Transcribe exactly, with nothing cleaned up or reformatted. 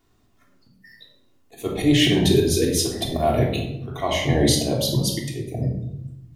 If a patient is asymptomatic, precautionary steps must be taken.